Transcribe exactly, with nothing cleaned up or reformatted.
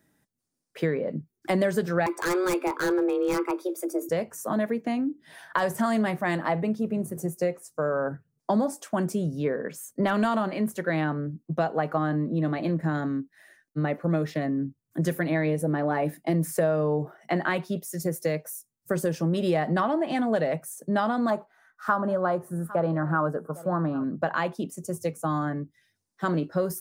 period. And there's a direct, I'm like, a, I'm a maniac. I keep statistics on everything. I was telling my friend, I've been keeping statistics for almost twenty years. Now, not on Instagram, but like on, you know, my income, my promotion, different areas of my life. And so, and I keep statistics for social media, not on the analytics, not on like how many likes is this getting or how is it performing, but I keep statistics on how many posts